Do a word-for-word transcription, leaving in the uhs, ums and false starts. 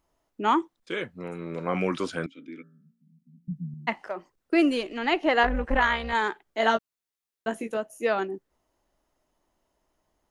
No? Sì, non non ha molto senso dirlo. Ecco, quindi non è che la l'Ucraina è la la situazione.